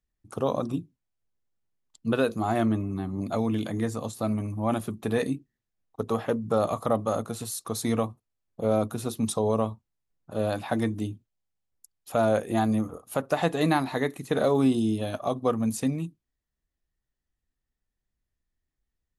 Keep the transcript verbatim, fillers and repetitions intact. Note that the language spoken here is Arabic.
القراءة دي بدأت معايا من من أول الأجازة أصلا، من وأنا في ابتدائي. كنت بحب أقرأ بقى قصص قصيرة، آه، قصص مصورة، آه، الحاجات دي. فيعني فتحت عيني على حاجات كتير قوي، آه، أكبر من سني.